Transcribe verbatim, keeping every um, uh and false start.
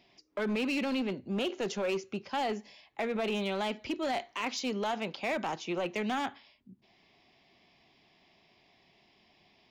Or maybe you don't even make the choice because everybody in your life, people that actually love and care about you, like they're not